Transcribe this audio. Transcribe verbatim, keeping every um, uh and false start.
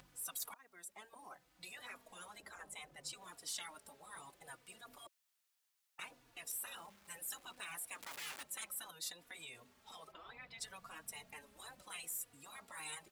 subscribers, and more. Do you have quality content that you want to share with the world in a beautiful way? If so, then Superpass can provide the tech solution for you. Hold all your digital content in one place, your brand,